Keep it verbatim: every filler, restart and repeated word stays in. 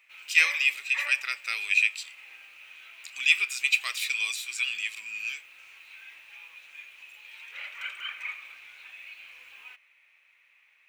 que é o livro que a gente vai tratar hoje aqui. O livro dos vinte e quatro filósofos é um livro muito...